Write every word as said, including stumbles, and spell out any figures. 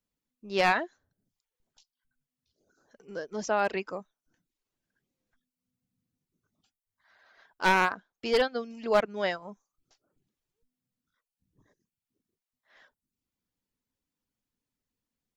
Ya, no, no estaba rico. Ah, pidieron de un lugar nuevo.